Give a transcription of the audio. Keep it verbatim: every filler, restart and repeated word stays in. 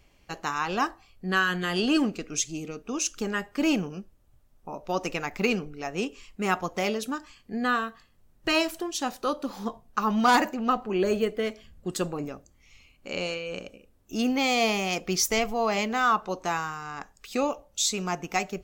τα άλλα να αναλύουν και τους γύρω τους και να κρίνουν, οπότε και να κρίνουν δηλαδή, με αποτέλεσμα να πέφτουν σε αυτό το αμάρτημα που λέγεται κουτσομπολιό. Ε, είναι, πιστεύω, ένα από τα πιο σημαντικά και